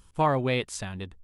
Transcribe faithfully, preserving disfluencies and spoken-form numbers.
Far away it sounded,